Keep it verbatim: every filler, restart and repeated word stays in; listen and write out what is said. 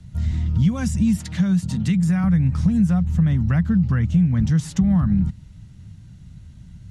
U S East Coast digs out and cleans up from a record-breaking winter storm.